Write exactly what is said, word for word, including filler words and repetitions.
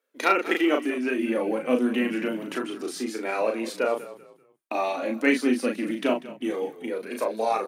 kind of picking up the, the, you know, what other games are doing in terms of the seasonality stuff. Uh, and basically, it's like if you dump, you know, you know, it's a lot of